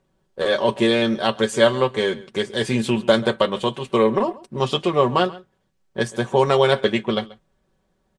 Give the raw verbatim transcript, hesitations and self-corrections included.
eh, o quieren apreciarlo que, que es, es insultante para nosotros, pero no, nosotros normal. Este fue una buena película.